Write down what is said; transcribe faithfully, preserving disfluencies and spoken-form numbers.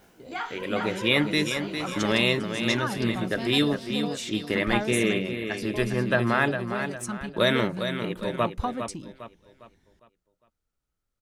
Eh, lo que sientes no es menos significativo y créeme que así te sientas mal, bueno, bueno, poco a poco.